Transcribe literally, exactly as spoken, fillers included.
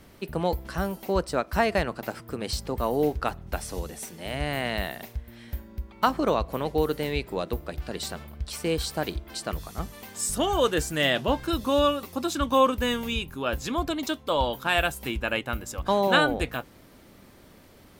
ピクも観光地は海外の方含め人が多かったそうですね。アフロはこのゴールデンウィークはどっか行ったりしたの？帰省したりしたのかな？そうですね、僕ゴー今年のゴールデンウィークは地元にちょっと帰らせていただいたんですよ。なんでか